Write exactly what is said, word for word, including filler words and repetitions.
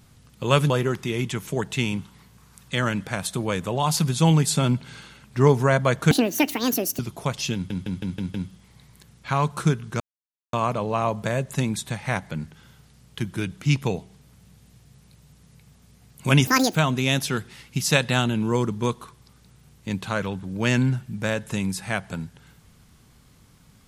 Eleven years later, at the age of fourteen, Aaron passed away. The loss of his only son drove Rabbi Kushner search for answers to the question, how could God allow bad things to happen to good people? When he found the answer, he sat down and wrote a book entitled When Bad Things Happen